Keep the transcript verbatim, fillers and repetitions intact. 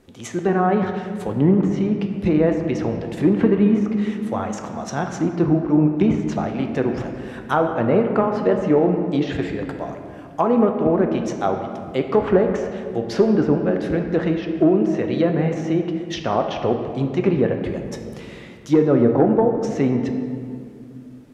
Im Dieselbereich von neunzig P S bis hundertfünfunddreissig, von eins Komma sechs Liter Hubraum bis zwei Liter rauf. Auch eine Erdgasversion ist verfügbar. Animatoren gibt es auch mit Ecoflex, der besonders umweltfreundlich ist und serienmäßig Start-Stopp integrieren tut. Die neuen Combos sind